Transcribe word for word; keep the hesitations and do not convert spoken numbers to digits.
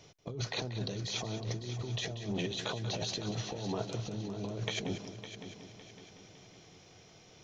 Both candidates filed legal challenges contesting the format of the new election.